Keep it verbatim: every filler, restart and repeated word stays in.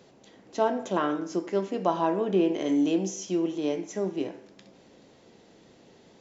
John Clang Zulkifli Baharudin and Lim Swee Lian Sylvia